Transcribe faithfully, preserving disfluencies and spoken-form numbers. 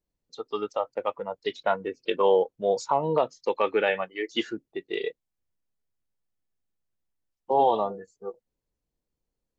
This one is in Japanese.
ちょっとずつ暖かくなってきたんですけど、もうさんがつとかぐらいまで雪降ってて、そうなんですよ。